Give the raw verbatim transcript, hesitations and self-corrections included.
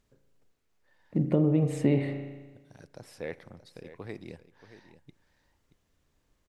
tentando vencer. Ah, tá certo, mano. Isso aí é correria.